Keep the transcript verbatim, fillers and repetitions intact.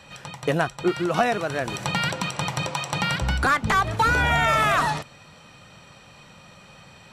என்ன லாயர் வர்றாரு. கட்டப்பா